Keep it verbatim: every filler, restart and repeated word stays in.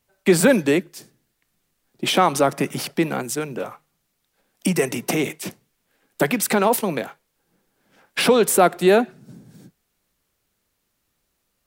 gesündigt. Die Scham sagte, ich bin ein Sünder. Identität. Da gibt es keine Hoffnung mehr. Schuld sagt dir,